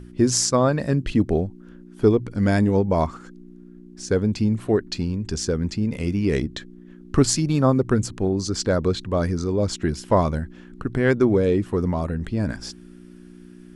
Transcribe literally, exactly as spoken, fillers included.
His son and pupil, Philipp Emanuel Bach, seventeen fourteen to seventeen eighty-eight, proceeding on the principles established by his illustrious father, prepared the way for the modern pianist.